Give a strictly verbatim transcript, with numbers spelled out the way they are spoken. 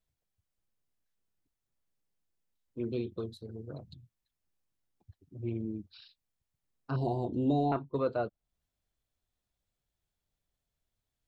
बिल्कुल सही बात है। हम्म। हाँ, मैं आपको बता